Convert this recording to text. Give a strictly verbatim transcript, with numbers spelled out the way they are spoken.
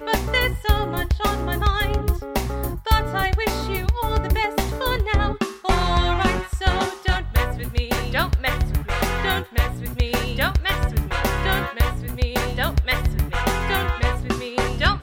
but there's so much on my mind. But I wish you all the best for now. Alright, so don't mess with me. Don't mess with me. Don't mess with me. Don't mess with me. Don't mess with me. Don't mess with me.